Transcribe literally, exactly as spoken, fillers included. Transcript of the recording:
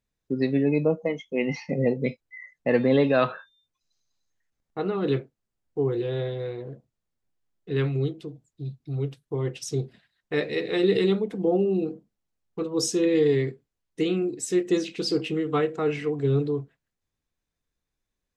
Inclusive, eu joguei bastante com ele. Era bem, era bem legal. Ah, não, ele é, pô, ele é, ele é muito, muito forte, assim. É, é- ele, ele é muito bom quando você tem certeza de que o seu time vai estar jogando